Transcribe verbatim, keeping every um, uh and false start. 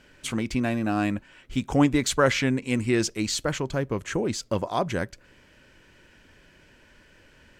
It's from eighteen ninety-nine. He coined the expression in his A Special Type of Choice of Object.